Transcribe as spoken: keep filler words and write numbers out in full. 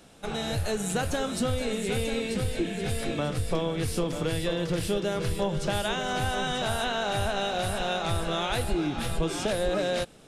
عزتم تویی، من پای سفره تو شدم محترم. علی حسین